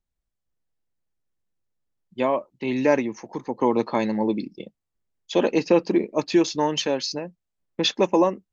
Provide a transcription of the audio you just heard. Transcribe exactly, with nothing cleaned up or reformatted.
Ya deliler gibi fokur fokur orada kaynamalı bildiğin. Sonra eti atır, atıyorsun onun içerisine. Kaşıkla falan